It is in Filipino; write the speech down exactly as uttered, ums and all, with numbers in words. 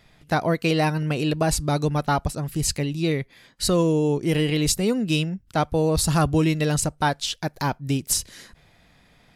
or kailangan mailabas bago matapos ang fiscal year. So, i-release na yung game, tapos hahabulin na lang sa patch at updates.